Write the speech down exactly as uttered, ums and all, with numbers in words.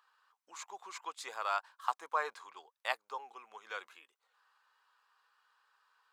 উস্কো খুস্কো চেহারা, হাতে পায়ে ধুলো, এক দঙ্গল মহিলার ভিড়।